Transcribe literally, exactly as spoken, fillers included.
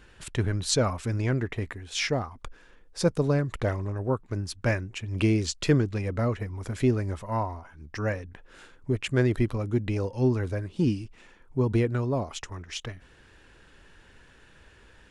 to himself in the undertaker's shop, set the lamp down on a workman's bench, and gazed timidly about him with a feeling of awe and dread, which many people a good deal older than he will be at no loss to understand.